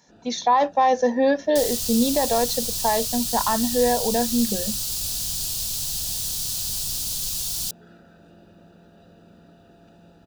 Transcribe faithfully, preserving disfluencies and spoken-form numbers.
Die Schreibweise Höfel ist die niederdeutsche Bezeichnung für Anhöhe oder Hügel.